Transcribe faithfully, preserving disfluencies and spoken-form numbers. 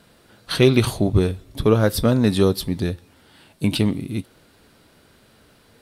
خیلی خوبه، تو رو حتما نجات میده. این که